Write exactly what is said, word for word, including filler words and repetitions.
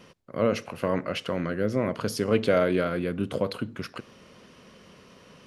Voilà, je préfère acheter en magasin. Après, c'est vrai qu'il y a, il y a, il y a deux, trois trucs que je préfère.